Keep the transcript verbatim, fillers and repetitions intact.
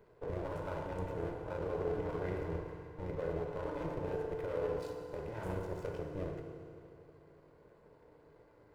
we want to dive into a little bit more reason anybody will go into this, because again, this is such a huge